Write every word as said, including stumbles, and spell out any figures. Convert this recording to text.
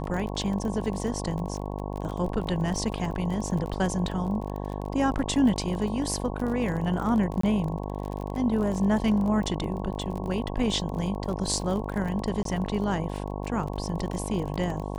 bright chances of existence, the hope of domestic happiness and a pleasant home, the opportunity of a useful career and an honored name, and who has nothing more to do but to wait patiently till the slow current of his empty life drops into the sea of death.